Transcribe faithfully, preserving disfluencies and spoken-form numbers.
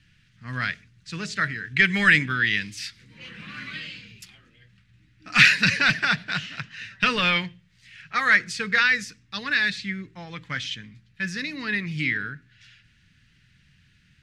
All right, so let's start here. Good morning, Bereans. Good morning. Hello. All right, so guys, I want to ask you all a question. Has anyone in here